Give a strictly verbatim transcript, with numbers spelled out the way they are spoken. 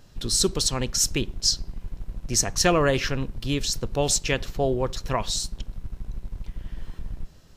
to supersonic speeds. This acceleration gives the pulse jet forward thrust.